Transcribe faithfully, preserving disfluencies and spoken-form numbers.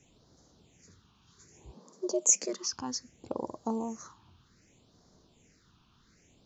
детские рассказы про аллаха